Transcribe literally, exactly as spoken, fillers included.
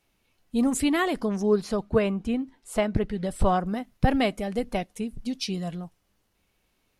In un finale convulso Quentin, sempre più deforme, permette al detective di ucciderlo.